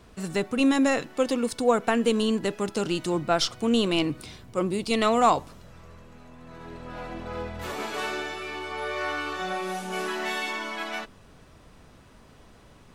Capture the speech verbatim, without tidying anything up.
Veprimeve për të luftuar pandeminë dhe për të rritur bashkëpunimin. Përmbytje në Europë.